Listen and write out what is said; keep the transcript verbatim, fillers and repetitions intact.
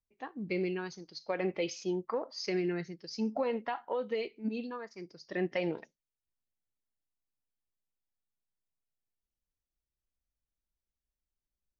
de mil novecientos cuarenta y cinco, C mil novecientos cincuenta o D mil novecientos treinta y nueve.